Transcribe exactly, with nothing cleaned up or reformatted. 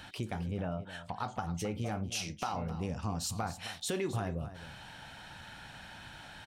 去讲迄个吼啊办这去他们举报的那个哈失败，所以你有看无？